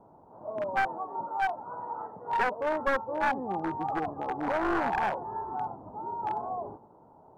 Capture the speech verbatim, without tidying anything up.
Go through, go through.